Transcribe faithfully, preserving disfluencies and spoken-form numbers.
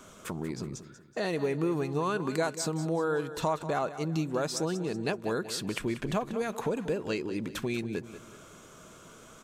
from reasons. Anyway, moving on, we got some more talk about indie wrestling and networks, which we've been talking about quite a bit lately between the